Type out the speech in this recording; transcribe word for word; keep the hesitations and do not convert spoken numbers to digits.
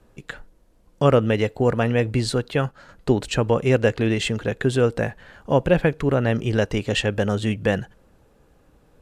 Arad megye kormány megbízottja, Tóth Csaba érdeklődésünkre közölte, a prefektúra nem illetékes ebben az ügyben.